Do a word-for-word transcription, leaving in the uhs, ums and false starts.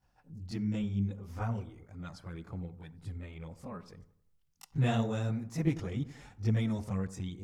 domain value, and that's why they come up with domain authority. Now, um, typically, domain authority